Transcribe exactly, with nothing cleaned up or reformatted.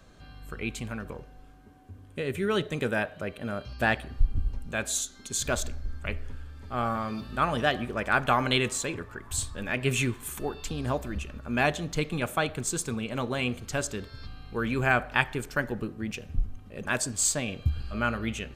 for eighteen hundred gold. Yeah, if you really think of that like in a vacuum, that's disgusting, right? Um, not only that, you like I've dominated Satyr creeps, and that gives you fourteen health regen. Imagine taking a fight consistently in a lane contested where you have active Tranquil Boot regen, and that's insane amount of regen.